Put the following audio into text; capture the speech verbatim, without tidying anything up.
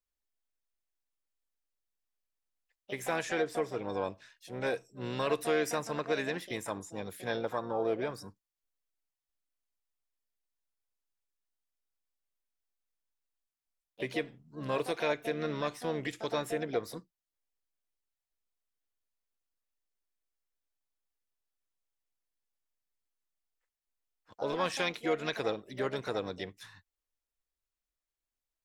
Peki sana şöyle bir soru sorayım o zaman. Şimdi Naruto'yu sen sonuna kadar izlemiş bir insan mısın? Yani finalinde falan ne oluyor biliyor musun? Peki Naruto karakterinin maksimum güç potansiyelini biliyor musun? O zaman şu anki gördüğüne kadar, gördüğün kadarını diyeyim.